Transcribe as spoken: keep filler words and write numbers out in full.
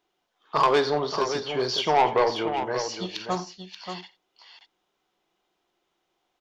En raison de sa situation en bordure du massif,